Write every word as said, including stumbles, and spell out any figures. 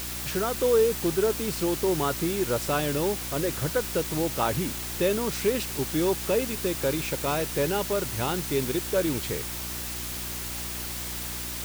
નિષ્ણાતોએ કુદરતી સ્રોતોમાંથી રસાયણો અને ઘટક તત્વો કાઢી તેનો શ્રેષ્ઠ ઉપયોગ કઈ રીતે કરી શકાય તેના પર ધ્યાન કેન્દ્રિત કર્યું છે.